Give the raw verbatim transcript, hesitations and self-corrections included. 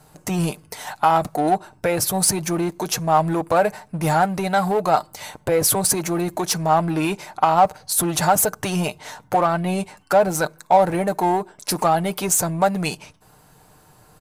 हैं। आपको पैसों से जुड़े कुछ मामलों पर ध्यान देना होगा। पैसों से जुड़े कुछ मामले आप सुलझा सकती हैं। पुराने कर्ज और ऋण को चुकाने के संबंध में